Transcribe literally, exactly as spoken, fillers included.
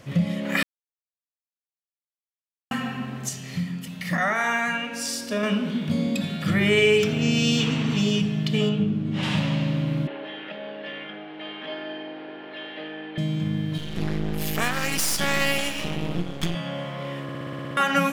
The constant greeting. Fire say, I know.